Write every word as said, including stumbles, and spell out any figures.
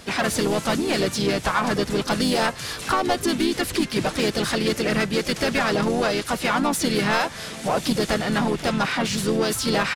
الحرس الوطني التي تعهدت بالقضية قامت بتفكيك بقية الخلية الإرهابية التابعة له وإيقاف عناصرها، مؤكدة أنه تم حجز سلاح